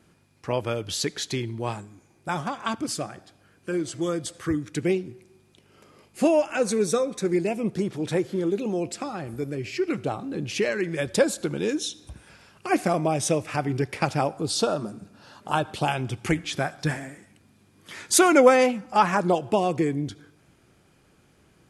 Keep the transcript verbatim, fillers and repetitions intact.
Proverbs sixteen one. Now, how apposite those words prove to be. For as a result of eleven people taking a little more time than they should have done in sharing their testimonies, I found myself having to cut out the sermon I planned to preach that day. So in a way, I had not bargained